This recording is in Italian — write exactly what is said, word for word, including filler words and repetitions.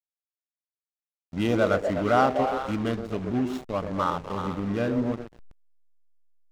Vi era raffigurato il mezzo busto armato di Guglielmo